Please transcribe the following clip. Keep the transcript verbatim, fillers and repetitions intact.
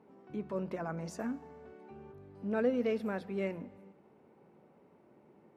y ponte a la mesa? ¿No le diréis más bien